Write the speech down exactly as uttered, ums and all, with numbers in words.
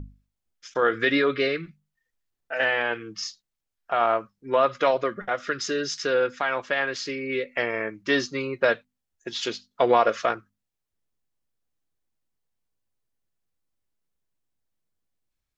for a video game, and uh, loved all the references to Final Fantasy and Disney. That it's just a lot of fun.